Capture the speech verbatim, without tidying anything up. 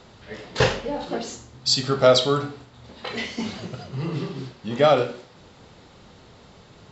Yeah, of course. Secret password? You got it.